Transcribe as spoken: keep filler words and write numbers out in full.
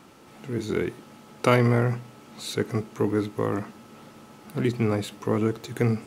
There is a timer, second progress bar, a little nice project. You can